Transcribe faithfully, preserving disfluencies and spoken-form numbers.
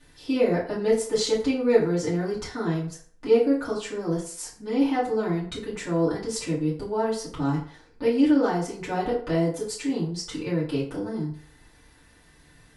Here, amidst the shifting rivers in early times, the agriculturalists may have learned to control and distribute the water supply by utilizing dried-up beds of streams to irrigate the land.